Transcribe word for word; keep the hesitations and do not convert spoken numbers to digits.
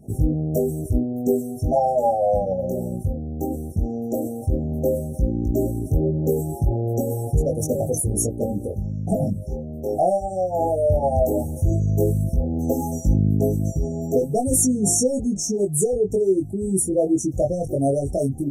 Aspetta, aspetta, questo mi si è capito. Oh. Ebbene sì, sedici e zero tre qui su Radio Città Aperta, ma in realtà in tutto